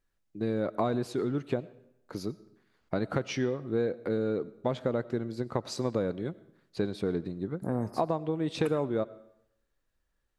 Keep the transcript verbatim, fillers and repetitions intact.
e, ailesi ölürken kızın hani kaçıyor ve e, baş karakterimizin kapısına dayanıyor. Senin söylediğin gibi. Evet. Adam da onu içeri alıyor.